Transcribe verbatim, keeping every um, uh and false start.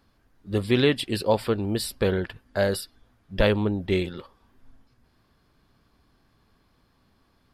The village is often misspelled as Diamondale.